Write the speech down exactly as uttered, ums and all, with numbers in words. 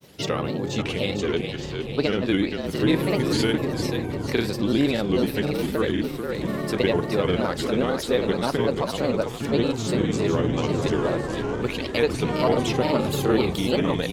Strongly, which you can't do. We can do because it's leaving a little bit free to be able to do it next. The next step, we're not going to pop string, but three, two, zero, one, zero. We can edit the bottom string on the three again.